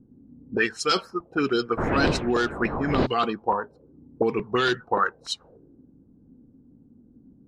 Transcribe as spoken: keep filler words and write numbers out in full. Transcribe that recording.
They substituted the French word for human body parts for the bird parts.